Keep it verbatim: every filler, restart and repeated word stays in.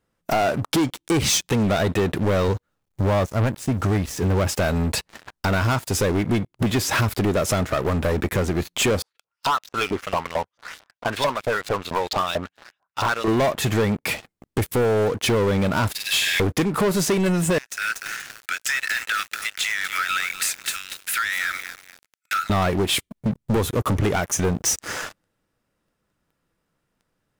uh, geek-ish thing that I did, Will, was I went to see Grease in the West End, and I have to say, we, we, we just have to do that soundtrack one day, because it was just absolutely phenomenal, and it's one of my favourite films of all time. I had a lot to drink before, during, and after the show. Didn't cause a scene in the theatre, but did end up in Jury late until three a.m. that night, which was a complete accident.